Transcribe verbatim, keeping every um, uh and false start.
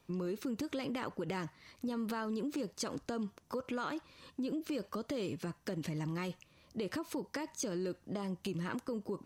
mới phương thức lãnh đạo của Đảng nhằm vào những việc trọng tâm, cốt lõi, những việc có thể và cần phải làm ngay để khắc phục các trở lực đang kìm hãm công cuộc